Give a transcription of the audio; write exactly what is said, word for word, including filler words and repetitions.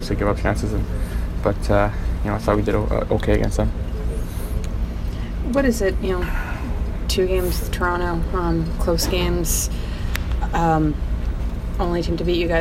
to give up chances, and, but uh, you know, I thought we did okay against them. What is it, you know, two games with Toronto, um, close games, um, only team to beat you guys?